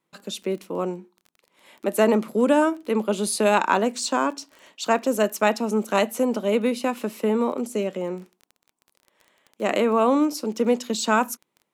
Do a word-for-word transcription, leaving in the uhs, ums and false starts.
gespielt wurden. Mit seinem Bruder, dem Regisseur Alex Chart, schreibt er seit zweitausenddreizehn Drehbücher für Filme und Serien. Ja, Aaron's und Dimitri Charts